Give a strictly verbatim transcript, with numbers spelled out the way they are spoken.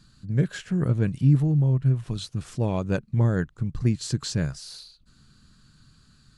The mixture of an evil motive was the flaw that marred complete success.